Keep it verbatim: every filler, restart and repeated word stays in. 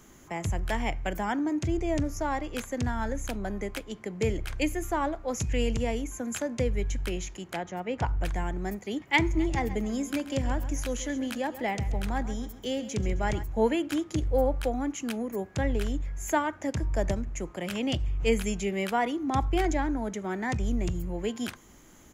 ਪੈ ਸਕਦਾ ਹੈ। ਪ੍ਰਧਾਨ ਮੰਤਰੀ ਦੇ ਅਨੁਸਾਰ ਇਸ ਨਾਲ ਸੰਬੰਧਿਤ ਇੱਕ ਬਿੱਲ ਇਸ ਸਾਲ ਆਸਟ੍ਰੇਲੀਆਈ ਸੰਸਦ ਦੇ ਵਿੱਚ ਪੇਸ਼ ਕੀਤਾ ਜਾਵੇਗਾ। ਪ੍ਰਧਾਨ ਮੰਤਰੀ ਐਂਥਨੀ ਐਲਬਨੀਜ਼ ਨੇ ਕਿਹਾ ਕਿ ਸੋਸ਼ਲ ਮੀਡੀਆ ਪਲੇਟਫਾਰਮਾਂ ਦੀ ਇਹ ਜ਼ਿੰਮੇਵਾਰੀ ਹੋਵੇਗੀ ਕਿ ਉਹ ਪਹੁੰਚ ਨੂੰ ਰੋਕਣ ਲਈ ਸਾਰਥਕ ਕਦਮ ਚੁੱਕ ਰਹੇ ਨੇ। ਇਸ ਦੀ ਜ਼ਿੰਮੇਵਾਰੀ ਮਾਪਿਆਂ ਜਾਂ ਨੌਜਵਾਨਾਂ ਦੀ ਨਹੀਂ ਹੋਵੇਗੀ।